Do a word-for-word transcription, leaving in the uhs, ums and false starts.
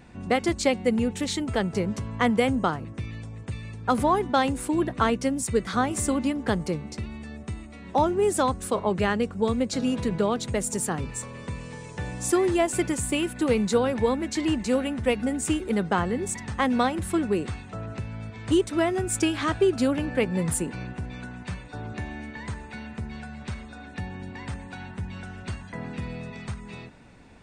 Better check the nutrition content and then buy. Avoid buying food items with high sodium content. Always opt for organic vermicelli to dodge pesticides. So yes, it is safe to enjoy vermicelli during pregnancy in a balanced and mindful way. Eat well and stay happy during pregnancy.